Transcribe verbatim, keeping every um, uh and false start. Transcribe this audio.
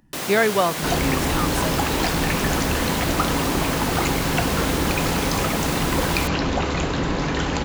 Very welcome, Miss Thompson.